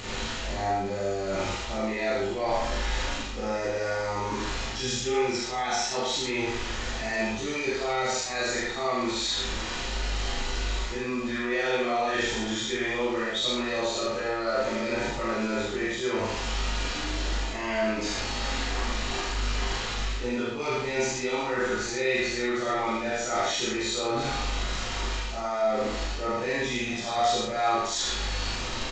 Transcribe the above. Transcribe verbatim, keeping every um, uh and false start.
and uh, help me out as well. But um, just doing this class helps me, and doing the class as it comes in the reality of my life and just getting over it. Somebody else out there uh, can benefit from it, and that's great too. And in the book, Nancy Omer, for today, today we're talking about Netzach Shivasod. Uh, Rav Benji talks about